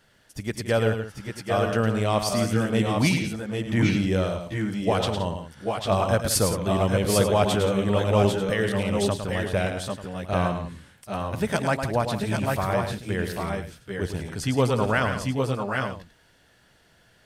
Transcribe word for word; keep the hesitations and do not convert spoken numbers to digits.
to get together, to get together uh, during the off season. Uh, maybe we maybe do the uh, do the watch along watch uh, episode. You know, maybe like watch a you know an old Bears game or something like that, or something like that. Um, um, I think I'd like to watch an eighty-five Bears game with him because he wasn't around. He wasn't around.